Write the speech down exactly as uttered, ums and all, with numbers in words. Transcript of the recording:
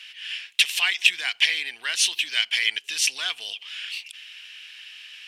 to fight through that pain and wrestle through that pain at this level,